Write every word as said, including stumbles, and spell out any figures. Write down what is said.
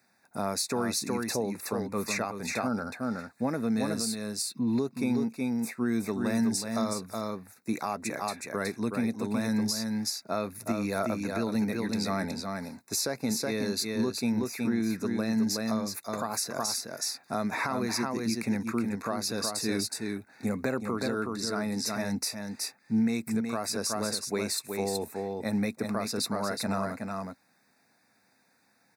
Uh, stories, uh, stories that you've told, that you've from, told both from Shop both and Shop Turner. And Turner. One of them One is, of them is looking, looking through the through lens, the lens of, of the object, the object right? Looking, right? at, the looking lens at the lens of the, uh, of the, uh, building, the that, building you're that you're designing. The second, the second is, is looking, looking through, through the lens, the lens of, of process. process. Um, how um, is it how that is you can improve the process, process to, you know, better preserve design intent, make the process less wasteful, and make the process more economic?